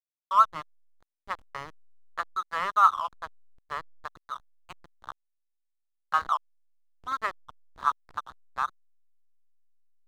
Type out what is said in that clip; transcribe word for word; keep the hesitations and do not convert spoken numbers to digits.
vornehmen, sicherstellt, dass du selber auch das Selbstvertrauen entwickeln kannst. Weil auch zusätzlich haben kann man lernen,